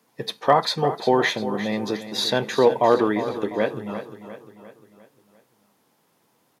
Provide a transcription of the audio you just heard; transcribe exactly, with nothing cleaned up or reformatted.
Its proximal portion remains as the central artery of the retina.